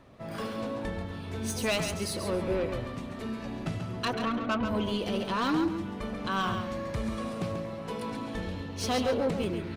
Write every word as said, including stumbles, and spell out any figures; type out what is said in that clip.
stress disorder. At ang panghuli ay ang uh, saloobin.